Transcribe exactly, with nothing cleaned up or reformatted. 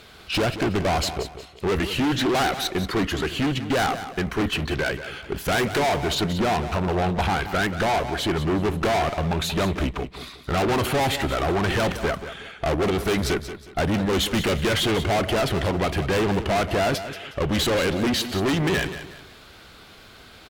rejected the gospel. We have a huge lapse in preachers, a huge gap in preaching today. But thank God there's some young coming along behind. Thank God we're seeing a move of God amongst young people. And I want to foster that. I want to help them. Uh, one of the things that I didn't really speak of yesterday on the podcast, we'll talk about today on the podcast, uh, we saw at least three men